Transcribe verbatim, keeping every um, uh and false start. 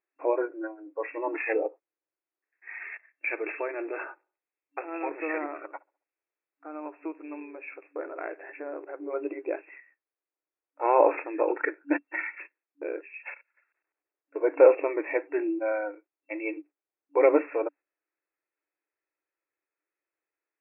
حوار ان برشلونه مش هيبقى مش هيبقى الفاينل ده. انا انا, أنا مبسوط انهم مش في الفاينل عادي عشان بحب مدريد يعني. اه اصلا بقول كده. طب انت اصلا بتحب ال يعني الكوره بس ولا